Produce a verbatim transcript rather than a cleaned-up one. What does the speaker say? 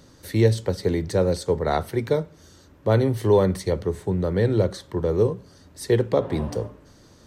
Fotografia especialitzada sobre Àfrica van influenciar profundament l'explorador Sherpa Pinto.